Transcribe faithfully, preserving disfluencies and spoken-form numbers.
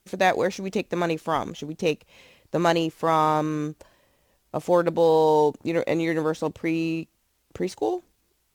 for that, where should we take the money from? Should we take the money from affordable, you know, and universal pre preschool?